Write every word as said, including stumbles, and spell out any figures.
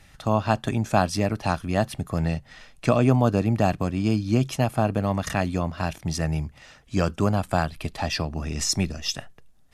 تا حتی این فرضیه رو تقویت میکنه که آیا ما داریم درباره یک نفر به نام خیام حرف میزنیم یا دو نفر که تشابه اسمی داشتند.